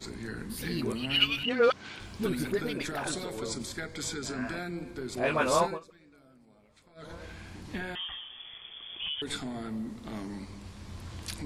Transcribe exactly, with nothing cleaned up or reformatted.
Here in sí, England. Yeah. Look, the thing drops off with some skepticism. Then there's a lot of sense being done, a lot of talk. And over time, um,